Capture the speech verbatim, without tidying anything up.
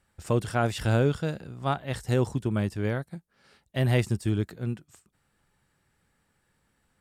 fotografisch geheugen, waar echt heel goed om mee te werken. En heeft natuurlijk een